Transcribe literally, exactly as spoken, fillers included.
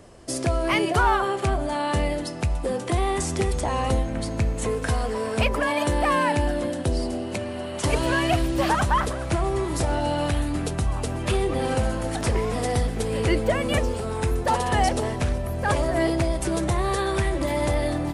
And go! It's baliktad! It's baliktad! Turn your... Stop it! Stop it!